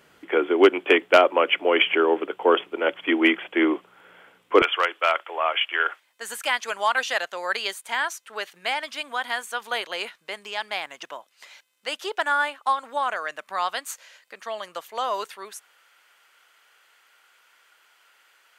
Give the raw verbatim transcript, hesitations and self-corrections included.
because it wouldn't take that much moisture over the course of the next few weeks to put us right back to last year. The Saskatchewan Watershed Authority is tasked with managing what has of lately been the unmanageable. They keep an eye on water in the province, controlling the flow through